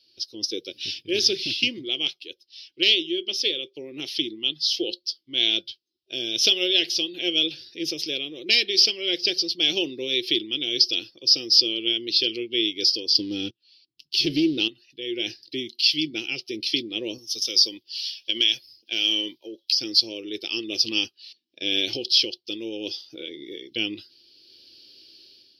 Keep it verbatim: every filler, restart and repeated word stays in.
konstigt. Det är så himla vackert. Det är ju baserat på den här filmen SWAT med eh, Samuel Jackson är väl insatsledaren då. Nej, det är Samuel Jackson som är Hondo i filmen, ja just det. Och sen så är det Michelle Rodriguez då som är kvinnan. Det är ju det. Det är kvinna, alltid en kvinna då så att säga som är med. Um, och sen så har du lite andra såna eh, hotshotten då, eh, den